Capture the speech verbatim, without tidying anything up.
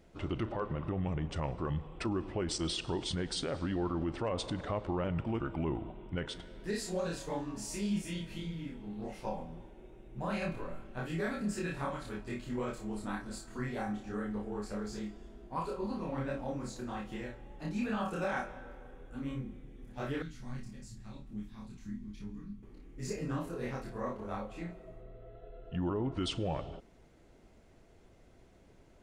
to the Departmental Money Tantrum to replace this scroll snake's every order with frosted copper and glitter glue. Next. This one is from C Z P Rothon. My Emperor, have you ever considered how much of a dick you were towards Magnus pre and during the Horus Heresy? After Ullanor then onwards to Nicaea, and even after that? I mean, have you ever tried to get some help with how to treat your children? Is it enough that they had to grow up without you? You are owed this one.